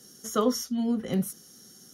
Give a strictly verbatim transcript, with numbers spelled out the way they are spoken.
So smooth and